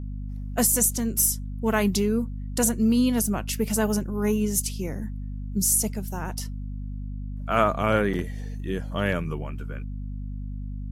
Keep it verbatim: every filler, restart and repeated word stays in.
assistance, what I do, doesn't mean as much because I wasn't raised here. I'm sick of that. Uh, I, yeah, I am the one to vent.